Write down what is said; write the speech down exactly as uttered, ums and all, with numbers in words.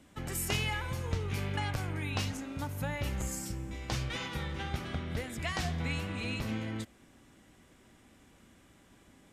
To see old memories in my face, there's gotta be